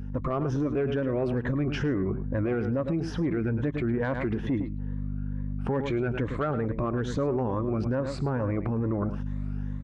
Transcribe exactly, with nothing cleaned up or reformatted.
The promises of their generals were coming true, and there is nothing sweeter than victory after defeat. Fortune, after frowning upon her so long, was now smiling upon the north.